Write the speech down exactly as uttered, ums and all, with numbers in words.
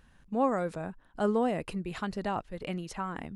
Moreover, a lawyer can be hunted up at any time.